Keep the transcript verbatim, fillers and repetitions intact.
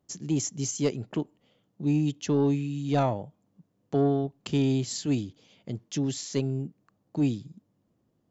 list this year include Wee Cho Yaw, Poh Kay Swee, and Choo Seng Quee.